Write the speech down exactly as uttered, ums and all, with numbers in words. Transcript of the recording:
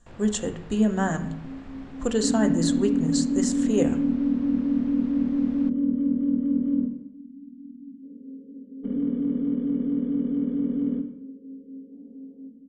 Richard, be a man. Put aside this weakness, this fear.